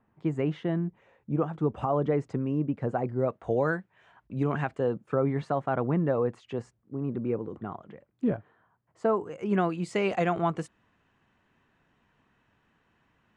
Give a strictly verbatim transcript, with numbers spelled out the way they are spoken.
accusation. You don't have to apologize to me because I grew up poor. You don't have to throw yourself out a window. It's just we need to be able to acknowledge it. Yeah. So, you know, you say, I don't want this